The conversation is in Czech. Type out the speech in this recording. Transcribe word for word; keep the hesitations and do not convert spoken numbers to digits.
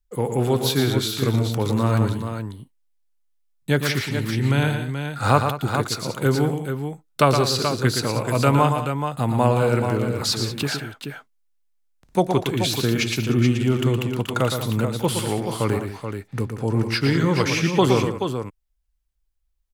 o ovoci ze stromu poznání. Jak všichni víme, had ukecal Evu, ta zase ukecala Adama a malér byl na světě. Pokud jste ještě druhý díl tohoto podcastu neposlouchali, doporučuji ho vaší pozornosti.